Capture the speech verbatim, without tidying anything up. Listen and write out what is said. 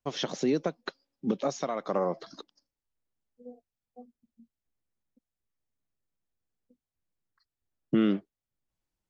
في شخصيتك بتأثر على قراراتك. امم